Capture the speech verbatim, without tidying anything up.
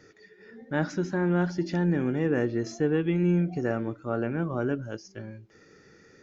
مخصوصاً وقتی چند نمونه برجسته ببینیم که در مکالمه غالب هستند.